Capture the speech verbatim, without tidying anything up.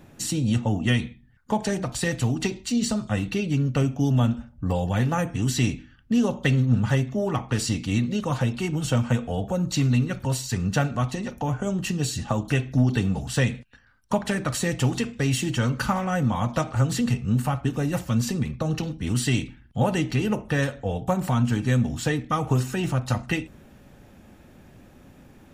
施爾豪譯。國際特赦組織資深危機應對顧問羅偉拉表示，呢個並唔係孤立嘅事件，呢個係基本上係俄軍佔領一個城鎮或者一個鄉村嘅時候嘅固定模式。國際特赦組織秘書長卡拉馬德響星期五發表嘅一份聲明當中表示，我哋記錄嘅俄軍犯罪嘅模式包括非法襲擊、